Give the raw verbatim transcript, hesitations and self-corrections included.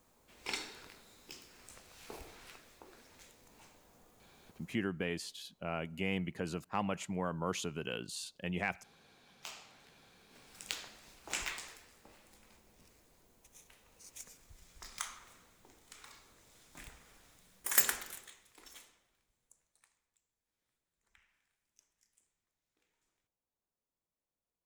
computer-based uh, game because of how much more immersive it is. And you have to...